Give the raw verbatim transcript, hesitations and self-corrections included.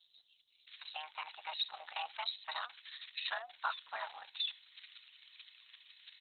Sent pràctiques concretes, però, són poc coneguts.